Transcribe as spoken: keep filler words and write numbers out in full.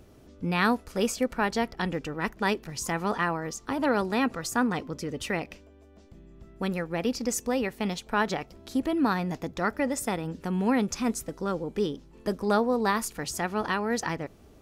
Now place your project under direct light for several hours. Either a lamp or sunlight will do the trick. When you're ready to display your finished project, keep in mind that the darker the setting, the more intense the glow will be. The glow will last for several hours either